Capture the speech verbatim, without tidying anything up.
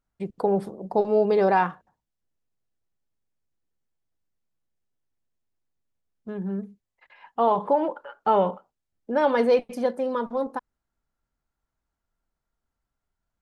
de como, como melhorar. Uhum. Ó, como, ó, não, mas aí tu já tem uma vantagem